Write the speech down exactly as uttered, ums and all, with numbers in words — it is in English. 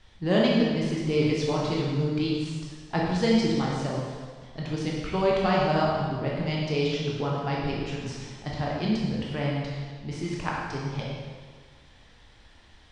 Learning that Missus Davis wanted to move east, I presented myself and was employed by her on the recommendation of one of my patrons and her intimate friend, Missus Captain Head.